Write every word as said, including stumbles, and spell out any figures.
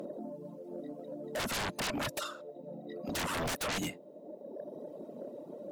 Elle va vous permettre de vous nettoyer.